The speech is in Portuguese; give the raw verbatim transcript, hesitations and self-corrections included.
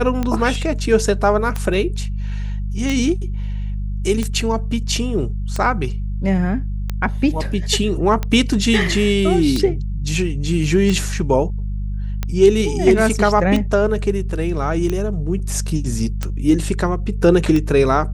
era um dos mais quietinhos, eu sentava na frente. E aí, ele tinha um apitinho, sabe? Aham. Uhum. Apito? Um apitinho, um apito de, de, de, de juiz de futebol. E ele, e ele ficava estranho. apitando aquele trem lá, e ele era muito esquisito. E ele ficava apitando aquele trem lá